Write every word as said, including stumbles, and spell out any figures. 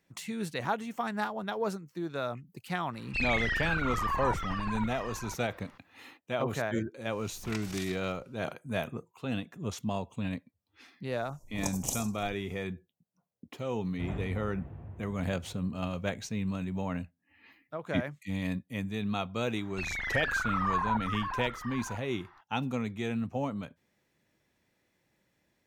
Tuesday. How did you find that one? That wasn't through the, the county. No, the county was the first one, and then that was the second. That was okay. through, that was through the uh, that that clinic, the small clinic. Yeah. And somebody had told me they heard they were going to have some uh, vaccine Monday morning. Okay. And and then my buddy was texting with them, and he texted me, said, "Hey, I'm going to get an appointment."